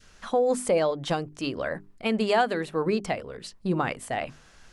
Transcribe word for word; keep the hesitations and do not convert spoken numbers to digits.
wholesale junk dealer, and the others were retailers, you might say.